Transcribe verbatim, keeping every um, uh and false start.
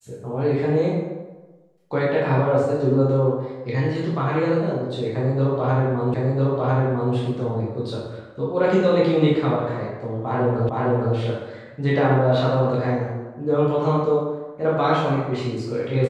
আমার এখানে কয়েকটা খাবার আছে যেগুলো ধরো, এখানে যেহেতু পাহাড়ি এলাকা বুঝছো, এখানে ধরো পাহাড়ের মানুষ কিন্তু অনেক, বুঝছো। তো ওরা কিন্তু অনেক ইউনিক খাবার খায় তোমার পাহাড়ের মানুষরা, যেটা আমরা সাধারণত খাই না। যেমন প্রথমত এরা বাঁশ অনেক বেশি ইউজ করে, ঠিক আছে।